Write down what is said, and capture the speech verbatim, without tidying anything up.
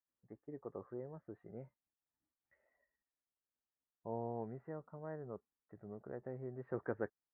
できること増えますしね。おお、お店を構えるのってどのくらい大変でしょうか？ざ